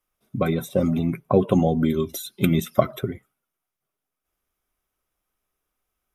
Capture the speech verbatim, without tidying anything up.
by assembling automobiles in his factory.